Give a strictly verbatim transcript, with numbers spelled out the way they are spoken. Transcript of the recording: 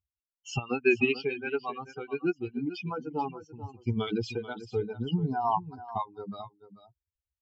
Sana dediği şeyleri bana söyledi. Benim içim acıdı anasını satayım. Öyle şeyler söylenir mi ya Ahmet kavgada?